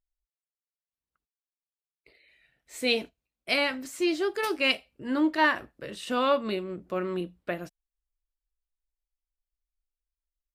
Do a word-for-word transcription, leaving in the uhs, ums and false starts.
Sí, eh, sí, yo creo que nunca, yo mi- por mi